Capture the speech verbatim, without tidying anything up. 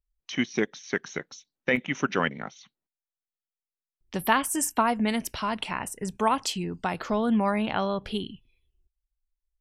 two six six six. Thank you for joining us. The Fastest Five Minutes podcast is brought to you by Crowell and Moring L L P.